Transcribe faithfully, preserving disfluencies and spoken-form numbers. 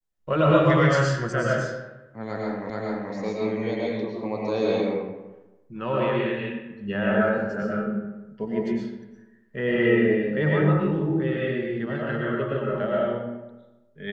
Hola Juan, ¿qué más? ¿Cómo estás? Hola, hola, ¿cómo estás? Muy bien, ¿y tú? ¿Cómo te ha ido? No, bien, bien. Ya descansando un poquito. Eh, ve, Juan, ¿y tú? Eh, ¿qué más? También te preguntaba.